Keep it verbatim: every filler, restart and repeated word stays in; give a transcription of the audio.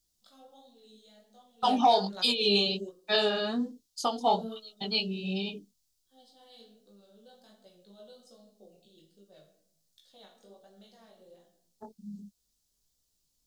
เข้าห้องเรียนต้องทรงผเรียนตามมอีหลักสูกตรเออทรงผเอมอย่างนั้นออย่างนี้ใช่ใช่เออเรื่องการแต่งตัวเรื่องทรงผมอีกคือแบบขยับตัวกันไม่ได้เลยอะ